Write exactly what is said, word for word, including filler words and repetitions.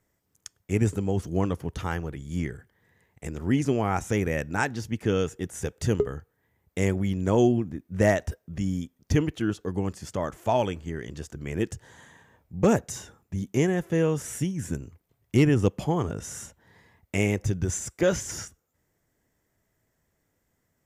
It is the most wonderful time of the year. And the reason why I say that, not just because it's September and we know that the temperatures are going to start falling here in just a minute, but the N F L season, it is upon us. And to discuss